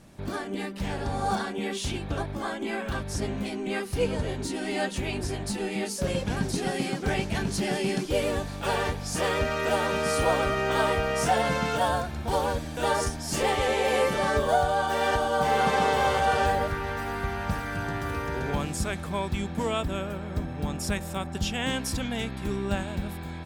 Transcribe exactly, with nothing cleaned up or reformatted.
On your cattle, on your sheep, upon your oxen, in your field, into your dreams, into your sleep, until you break, until you yield. I send the sword, I send the horde, thus save the Lord. Once I called you brother, once I thought the chance to make you laugh